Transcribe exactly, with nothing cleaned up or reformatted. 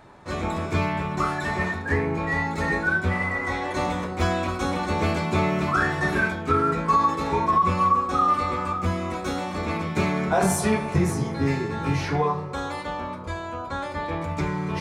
Assume tes idées, tes choix.